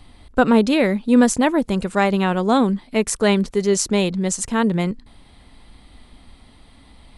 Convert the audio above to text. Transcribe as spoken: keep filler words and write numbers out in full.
"But my dear, you must never think of riding out alone," exclaimed the dismayed Missus Condiment.